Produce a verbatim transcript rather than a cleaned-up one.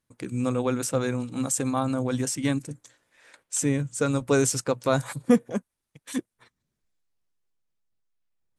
que no lo vuelves a ver un- una semana o el día siguiente. Sí, o sea, no puedes escapar.